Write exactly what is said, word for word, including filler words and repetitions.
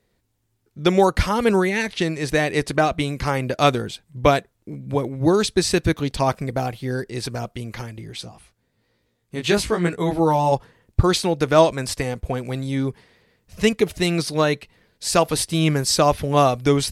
The more common reaction is that it's about being kind to others, but what we're specifically talking about here is about being kind to yourself. You know, just from an overall personal development standpoint, when you think of things like self-esteem and self-love, those